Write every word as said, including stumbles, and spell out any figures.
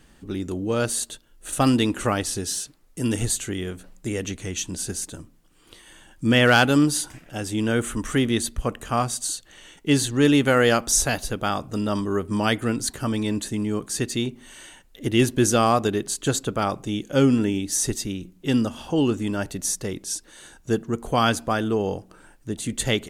Probably the worst funding crisis in the history of the education system. Mayor Adams, as you know from previous podcasts, is really very upset about the number of migrants coming into New York City. It is bizarre that it's just about the only city in the whole of the United States that requires by law that you take